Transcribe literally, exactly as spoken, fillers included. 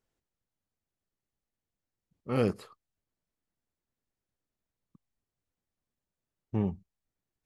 Evet. Hı.